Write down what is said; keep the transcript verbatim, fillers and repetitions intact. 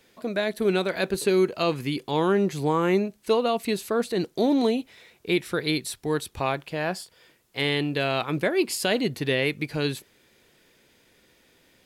Welcome back to another episode of The Orange Line, Philadelphia's first and only eight for eight sports podcast. And uh, I'm very excited today because